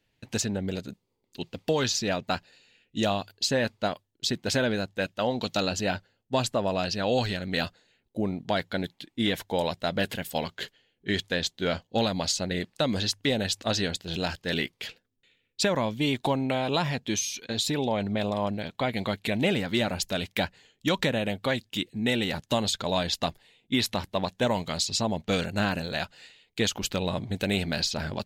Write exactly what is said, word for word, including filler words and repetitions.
että sinne millä te tuutte pois sieltä. Ja se, että sitten selvitätte, että onko tällaisia vastaavanlaisia ohjelmia, kun vaikka nyt I F K:lla tämä Betrefolk-yhteistyö olemassa, niin tämmöisistä pienistä asioista se lähtee liikkeelle. Seuraavan viikon lähetys, silloin meillä on kaiken kaikkiaan neljä vierasta, eli Jokereiden kaikki neljä tanskalaista istahtavat Teron kanssa saman pöydän äärelle ja keskustellaan, miten ihmeessä he ovat